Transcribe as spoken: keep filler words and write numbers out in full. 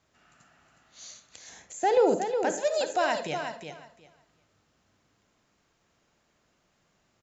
салют, салют позвони, позвони папе. папе